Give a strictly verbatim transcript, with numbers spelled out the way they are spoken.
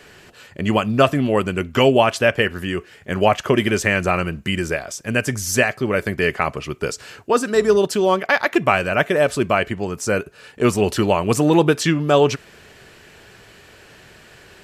And you want nothing more than to go watch that pay-per-view and watch Cody get his hands on him and beat his ass. And that's exactly what I think they accomplished with this. Was it maybe a little too long? I, I could buy that. I could absolutely buy people that said it was a little too long. Was it a little bit too melodramatic?